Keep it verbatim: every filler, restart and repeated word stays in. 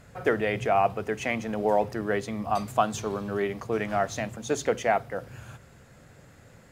their day job, but they're changing the world through raising um, funds for Room to Read, including our San Francisco chapter.